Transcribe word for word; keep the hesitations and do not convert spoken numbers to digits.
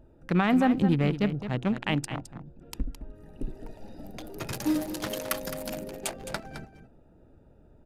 Gemeinsam in die Welt der Buchhaltung eintauchen.